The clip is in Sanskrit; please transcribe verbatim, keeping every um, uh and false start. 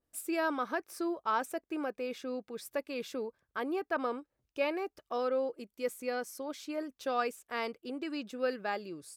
अस्य महत्सु आसक्तिमतेषु पुस्तकेषु अन्यतमं केनेत् ऑरो इत्यस्य सोशियल् चाय्स् एण्ड् इण्डिविजुयल् व्याल्यूस्।